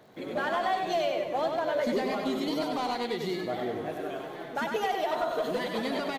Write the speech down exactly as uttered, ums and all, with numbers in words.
বালা লাগে বহুত বালা লাগে সেটা কি জিনিস বালা লাগে বেশি বাকি গাড়ি না ইঞ্জিন তো